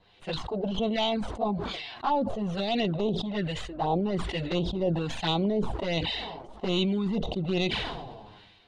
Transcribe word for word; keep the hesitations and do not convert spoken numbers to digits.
srpsko državljanstvo, a od sezone dve hiljade sedamnaeste do dve hiljade osamnaeste ste i muzički direktor